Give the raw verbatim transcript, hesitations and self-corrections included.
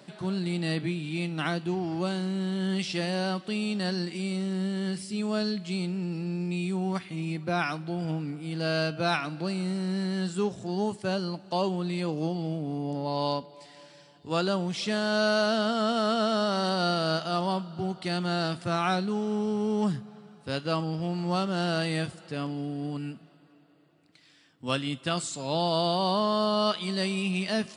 كل نبي عدوا شياطين الإنس والجن يوحي بعضهم إلى بعض زخرف القول غرورا ولو شاء ربك ما فعلوه فذرهم وما يفترون ولتصغى إليه أفئدة